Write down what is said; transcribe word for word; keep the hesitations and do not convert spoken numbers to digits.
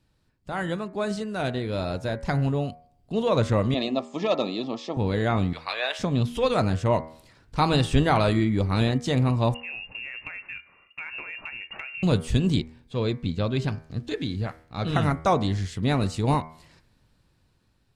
当然，人们关心的这个在太空中工作的时候面临的辐射等因素是否会让宇航员寿命缩短的时候，他们寻找了与宇航员健康和的群体作为比较对象，对比一下啊，看看到底是什么样的情况。